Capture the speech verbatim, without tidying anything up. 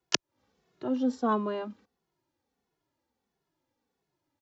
То же самое.